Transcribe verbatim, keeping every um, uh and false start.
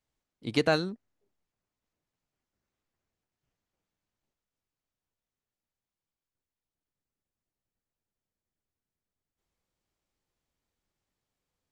¿Y qué tal?